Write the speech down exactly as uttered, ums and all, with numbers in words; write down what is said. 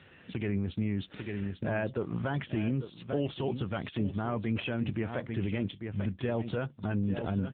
to getting this news. To getting this news. Uh, the vaccines, uh, the vaccines, all sorts of vaccines now are being shown to be effective against the Delta and, and